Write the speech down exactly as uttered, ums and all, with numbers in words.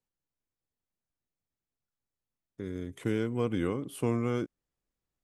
E, köye varıyor. Sonra